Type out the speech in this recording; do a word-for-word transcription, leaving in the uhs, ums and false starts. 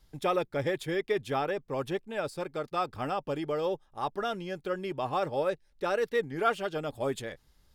સંચાલક કહે છે કે, જ્યારે પ્રોજેક્ટને અસર કરતા ઘણા પરિબળો આપણા નિયંત્રણની બહાર હોય ત્યારે તે નિરાશાજનક હોય છે.